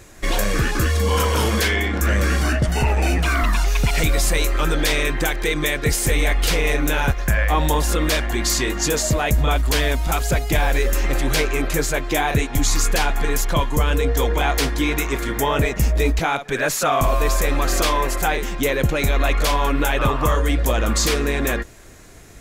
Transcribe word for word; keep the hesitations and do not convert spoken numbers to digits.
Hate to say I'm the man, doc, they mad, they say I cannot. I'm on some epic shit, just like my grandpops, I got it. If you hating cause I got it, you should stop it. It's called grinding, go out and get it. If you want it, then cop it, that's all. They say my song's tight, yeah, they play it like all night. Don't worry, but I'm chilling at